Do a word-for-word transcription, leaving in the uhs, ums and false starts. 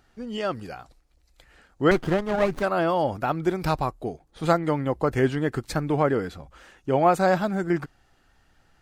이해합니다. 왜 그런 영화 있잖아요. 남들은 다 봤고 수상 경력과 대중의 극찬도 화려해서 영화사의 한 획을